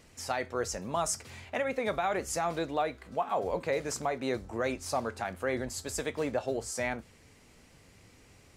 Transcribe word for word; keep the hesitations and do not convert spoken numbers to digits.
cypress and musk, and everything about it sounded like, wow, okay, this might be a great summertime fragrance, specifically the whole sand